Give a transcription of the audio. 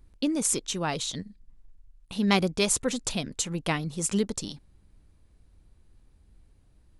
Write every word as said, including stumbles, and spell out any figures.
In this situation, he made a desperate attempt to regain his liberty.